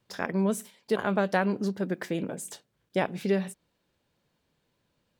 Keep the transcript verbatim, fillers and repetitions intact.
tragen muss, der aber dann super bequem ist. Ja, wie viele hast